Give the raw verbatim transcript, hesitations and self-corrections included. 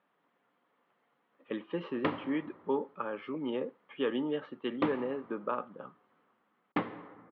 Elle fait ses études au à Jounieh puis à l'université lyonnaise de Barbda.